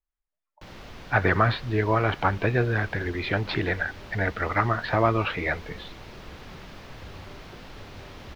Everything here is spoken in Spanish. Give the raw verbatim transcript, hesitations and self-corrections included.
Además llegó a las pantallas de la televisión chilena, en el programa Sábados Gigantes.